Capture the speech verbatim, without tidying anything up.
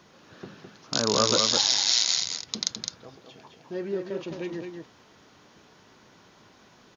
I love, I love it. it. Maybe you'll catch a bigger.